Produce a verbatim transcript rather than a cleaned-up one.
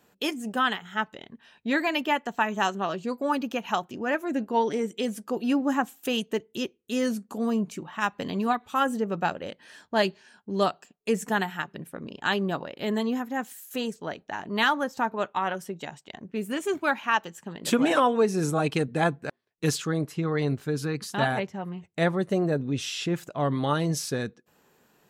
It's gonna happen. You're gonna get the five thousand dollars. You're going to get healthy. Whatever the goal is, is go- you will have faith that it is going to happen, and you are positive about it. Like, look, it's gonna happen for me. I know it. And then you have to have faith like that. Now let's talk about auto-suggestion, because this is where habits come into to play. To me, always is like it, that is string theory in physics. That okay, tell me. Everything that we shift our mindset